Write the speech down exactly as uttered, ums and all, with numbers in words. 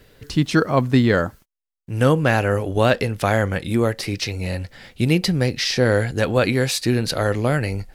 Teacher of the Year. No matter what environment you are teaching in, you need to make sure that what your students are learning